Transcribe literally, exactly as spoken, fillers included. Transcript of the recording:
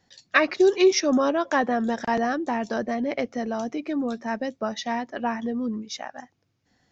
اکنون این شما را قدم به قدم در دادن اطلاعاتی که مرتبط باشد رهنمون می‌شود.